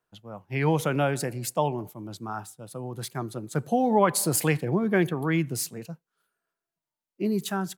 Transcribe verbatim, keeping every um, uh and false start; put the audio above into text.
as well. He also knows that he's stolen from his master, so all this comes in. So Paul writes this letter. We're going to read this letter. Any chance